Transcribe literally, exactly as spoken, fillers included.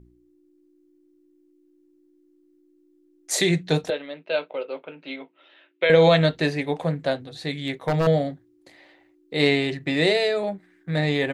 Sí, totalmente de acuerdo contigo. Pero bueno, te sigo contando. Seguí como eh, el video, me dieron